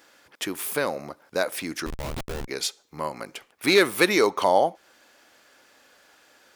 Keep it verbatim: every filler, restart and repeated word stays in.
to film that future Las Vegas moment. Via video call,